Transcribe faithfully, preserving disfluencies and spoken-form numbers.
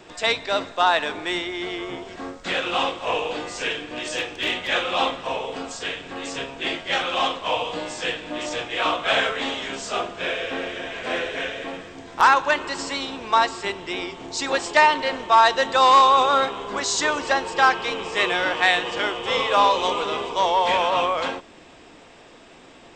Take a bite of me. Get along home, Cindy, Cindy, get along home, Cindy, Cindy, get along home, Cindy, Cindy, I'll marry you someday. I went to see my Cindy, she was standing by the door, with shoes and stockings in her hands, her feet all over the floor.